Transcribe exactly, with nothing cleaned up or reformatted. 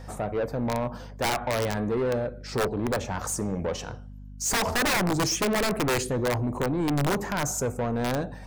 موفقیت ما در آینده شغلی و شخصیمون باشن. ساختار آموزشی ما هم که بهش نگاه میکنیم متاسفانه